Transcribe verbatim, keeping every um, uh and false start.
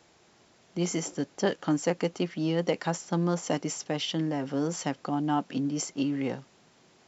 this is the third consecutive year that customer satisfaction levels have gone up in this area